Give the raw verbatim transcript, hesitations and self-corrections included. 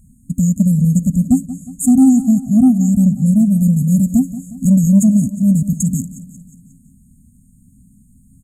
తాతని అడగపెట్టి సరళకు ஒரு வாரம் நிறைவடைந்த நேரத்தில் அந்த அஞ்சலி நீடப்பட்டது.